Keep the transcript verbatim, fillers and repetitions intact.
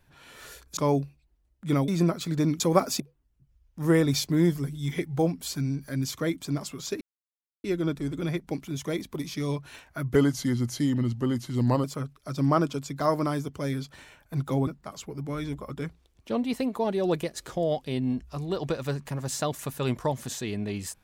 So, you know, season actually didn't. So that's really smoothly. You hit bumps and, and scrapes, and that's what City are going to do. They're going to hit bumps and scrapes, but it's your ability as a team and ability as a manager, as a manager to galvanise the players and go. That's what the boys have got to do. John, do you think Guardiola gets caught in a little bit of a kind of a self-fulfilling prophecy in these